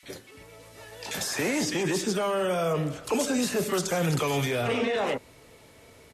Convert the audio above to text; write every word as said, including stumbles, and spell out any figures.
Sí, sí, this is our, um, ¿cómo se dice first time en Colombia? Primera vez.